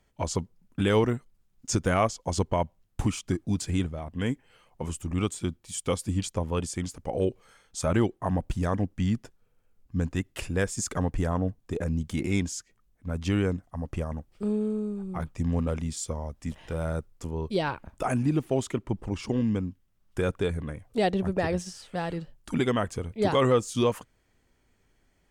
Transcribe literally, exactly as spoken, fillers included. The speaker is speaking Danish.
og så lave det til deres, og så bare push det ud til hele verden, ikke? Og hvis du lytter til de største hits, der har været de seneste par år, så er det jo Amapiano beat, men det er ikke klassisk Amapiano, det er nigeriansk, Nigerian Amapiano. Mm. Agtig Mona Lisa, de der, du ved. Ja. Der er en lille forskel på produktionen, men det er derhen af. Ja, det er bemærkelsesværdigt. Du lægger mærke til det. Du ja. kan godt høre Sydafrika.